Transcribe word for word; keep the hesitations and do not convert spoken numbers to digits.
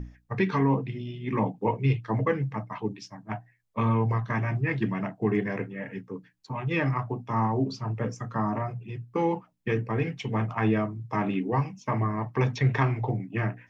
Tapi kalau di Lombok nih, kamu kan empat tahun di sana, eh, makanannya gimana kulinernya itu? Soalnya yang aku tahu sampai sekarang itu ya paling cuman ayam taliwang sama peleceng kangkungnya.